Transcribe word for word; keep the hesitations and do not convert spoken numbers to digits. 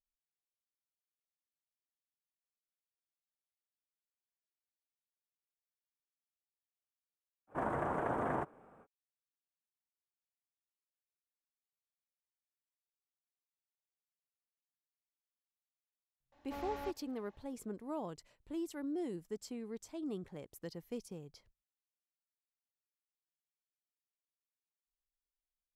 Before fitting the replacement rod, please remove the two retaining clips that are fitted.